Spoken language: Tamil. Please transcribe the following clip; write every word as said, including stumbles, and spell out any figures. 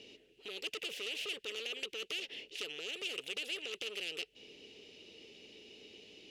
முகத்துக்கு ஃபேஷியல் பண்ணலாம்னு பார்த்து என் மாமியார் விடவே மாட்டேங்கிறாங்க.